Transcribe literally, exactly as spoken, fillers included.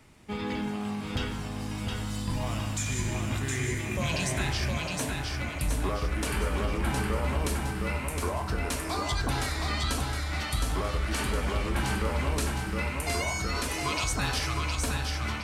A lot of people that love it don't know it. Don't know rockin' it. A lot of people that love it don't know it. Don't know rockin' it.